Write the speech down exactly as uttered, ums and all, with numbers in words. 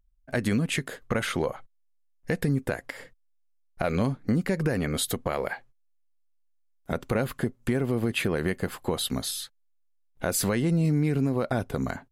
Одиночек прошло. Это не так. Оно никогда не наступало. Отправка первого человека в космос. Освоение мирного атома.